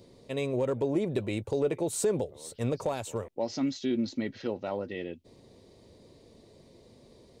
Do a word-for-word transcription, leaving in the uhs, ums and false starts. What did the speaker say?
what are believed to be political symbols in the classroom. While some students may feel validated